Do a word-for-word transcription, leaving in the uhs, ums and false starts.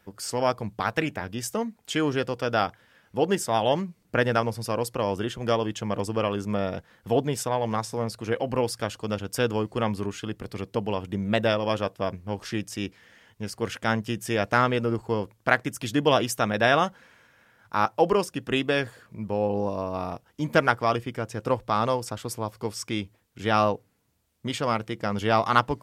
k Slovákom patrí takisto. Či už je to teda vodný slalom. Prednedávno som sa rozprával s Rišom Galovičom a rozoberali sme vodný slalom na Slovensku, že je obrovská škoda, že cé dva nám zrušili, pretože to bola vždy medailová žatva, Hochšíci, neskôr Škantíci a tam jednoducho prakticky vždy bola istá medaila. A obrovský príbeh bol interná kvalifikácia troch pánov, Sašo Slavkovský, žiaľ, Mišo Martikán, žiaľ, a